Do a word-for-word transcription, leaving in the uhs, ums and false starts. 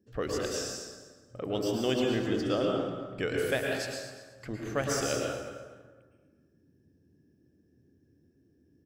process. Uh, once the noise removal is done, go Effect, Compressor,